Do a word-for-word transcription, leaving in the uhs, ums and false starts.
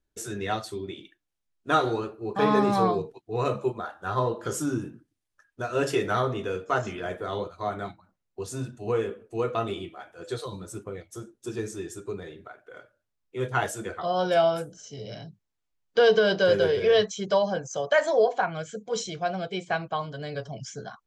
是你要处理。那我我可以跟你说我、哦、我很不满，然后可是那而且然后你的伴侣来找我的话，那我是不会不会帮你隐瞒的，就算我们是朋友，这这件事也是不能隐瞒的，因为他也是个好人。哦，了解。对对对 对, 对, 对, 对，因为其实都很熟，但是我反而是不喜欢那个第三方的那个同事啊。